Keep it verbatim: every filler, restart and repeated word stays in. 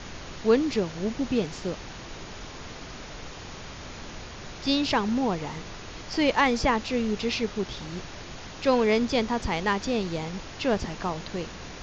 闻者无不变色。今上默然，遂按下治愈之事不提。众人见他采纳谏言，这才告退。